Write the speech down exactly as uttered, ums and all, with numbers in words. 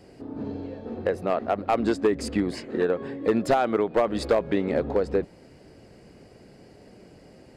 It's not. I'm, I'm just the excuse, you know. In time, it will probably stop being a question.